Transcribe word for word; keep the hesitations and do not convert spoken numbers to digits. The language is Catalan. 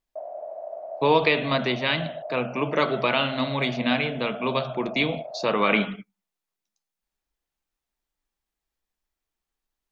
Fou aquest mateix any que el club recuperà el nom originari del Club Esportiu Cerverí.